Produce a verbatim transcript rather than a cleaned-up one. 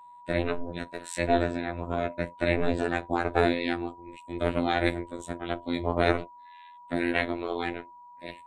Treinamos la tercera, la llegamos a ver de estreno y ya la cuarta vivíamos en distintos lugares, entonces no la pudimos ver, pero era como bueno, eh,